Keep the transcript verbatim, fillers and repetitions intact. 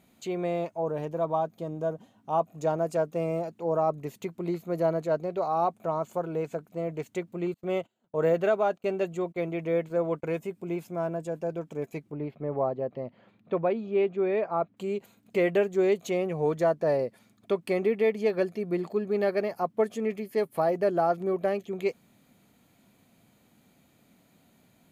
कराची में और हैदराबाद के अंदर आप जाना चाहते हैं तो और आप डिस्ट्रिक्ट पुलिस में जाना चाहते हैं तो आप ट्रांसफ़र ले सकते हैं डिस्ट्रिक्ट पुलिस में। और हैदराबाद के अंदर जो कैंडिडेट्स है वो ट्रैफिक पुलिस में आना चाहता है तो ट्रैफिक पुलिस में वो आ जाते हैं। तो भाई ये जो है आपकी कैडर जो है चेंज हो जाता है। तो कैंडिडेट ये गलती बिल्कुल भी ना करें, अपॉर्चुनिटी से फ़ायदा लाजमी उठाएं क्योंकि